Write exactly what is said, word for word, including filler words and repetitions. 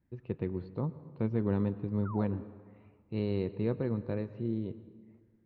Es que te gustó, entonces seguramente es muy buena. Eh, te iba a preguntar es si